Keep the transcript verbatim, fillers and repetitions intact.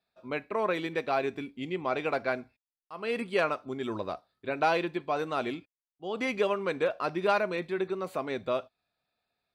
Metro റെയിലിന്റെ കാര്യത്തിൽ ഇനി മറികടക്കാൻ അമേരിക്കയാണ് മുന്നിലുള്ളത്. രണ്ടായിരത്തി പതിനാലിൽ മോദി ഗവൺമെന്റ് അധികാരം ഏറ്റെടുക്കുന്ന സമയത്ത്